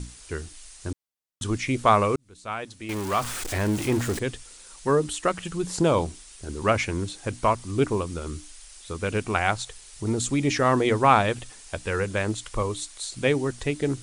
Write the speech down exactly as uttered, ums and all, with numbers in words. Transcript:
and the which he followed, besides being rough and intricate, were obstructed with snow, and the Russians had thought little of them, so that at last, when the Swedish army arrived at their advanced posts, they were taken